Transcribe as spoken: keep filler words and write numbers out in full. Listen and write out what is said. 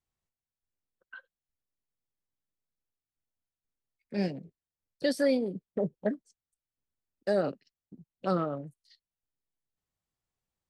嗯，就是嗯嗯